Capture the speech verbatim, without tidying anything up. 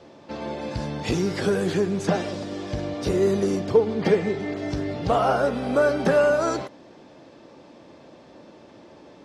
一个人在夜里碰杯，慢慢的。